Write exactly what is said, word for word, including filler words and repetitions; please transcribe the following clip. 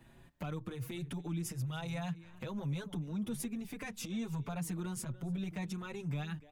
Para o prefeito Ulisses Maia, é um momento muito significativo para a segurança pública de Maringá.